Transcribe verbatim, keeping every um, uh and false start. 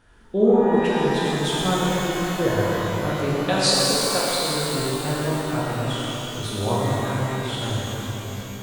Or would you like to inspire you clear that the essence of absolute eternal happiness is one and the same?